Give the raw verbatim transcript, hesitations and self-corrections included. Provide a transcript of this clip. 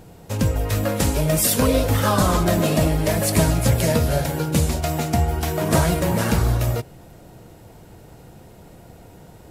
In sweet harmony, let's come together right now.